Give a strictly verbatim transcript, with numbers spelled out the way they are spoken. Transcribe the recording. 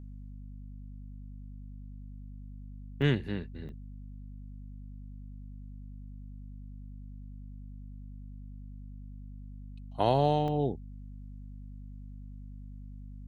うんうんうん。ああ。